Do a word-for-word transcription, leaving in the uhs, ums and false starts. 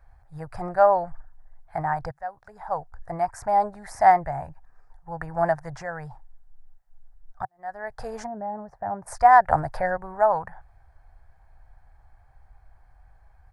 You can go, and I devoutly hope the next man you sandbag will be one of the jury." On another occasion, a man was found stabbed on the Caribou Road.